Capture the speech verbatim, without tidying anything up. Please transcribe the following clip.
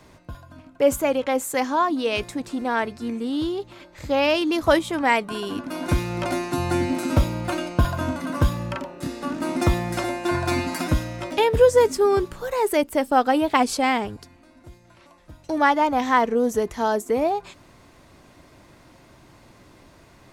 به سری قصه های توتی نارگیلی خیلی خوش اومدید. امروزتون پر از اتفاقای قشنگ. اومدن هر روز تازه